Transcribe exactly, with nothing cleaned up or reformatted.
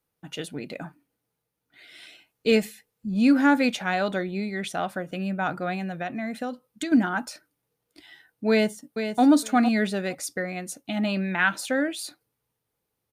much as we do. If you have a child or you yourself are thinking about going in the veterinary field, do not. With with almost twenty years of experience and a master's,